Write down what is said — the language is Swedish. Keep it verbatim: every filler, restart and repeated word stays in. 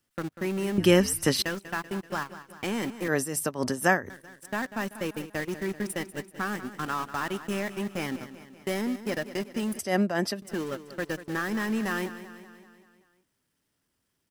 From premium gifts to show-stopping flowers and irresistible desserts, start by saving thirty-three percent with Prime on all body care and candles. Then get a fifteen stem bunch of tulips for just nine ninety-nine.